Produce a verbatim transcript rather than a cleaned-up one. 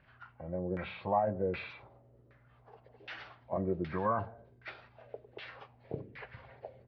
And then we're going to slide this under the door.